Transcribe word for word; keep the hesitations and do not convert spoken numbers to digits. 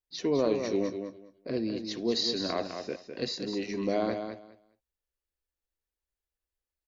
Yetturaǧu ad yettwassenɛet ass n ljemɛa.